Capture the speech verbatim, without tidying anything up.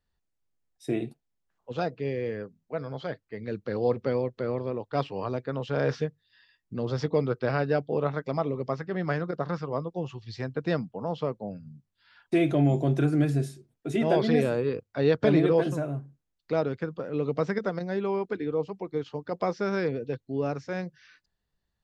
Sí, O sea que, bueno, no sé, que en el peor, peor, peor de los casos, ojalá que no sea ese. No sé si cuando estés allá podrás reclamar. Lo que pasa es que me imagino que estás reservando con suficiente tiempo, ¿no? O sea, con... sí, como con tres meses. Pues sí, No, también sí, es, ahí, ahí es también he peligroso. pensado. Claro, es que pa- lo que pasa es que también ahí lo veo peligroso porque son capaces de, de escudarse